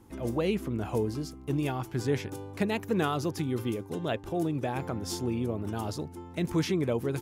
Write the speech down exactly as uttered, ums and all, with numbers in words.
away from the hoses in the off position. Connect the nozzle to your vehicle by pulling back on the sleeve on the nozzle and pushing it over the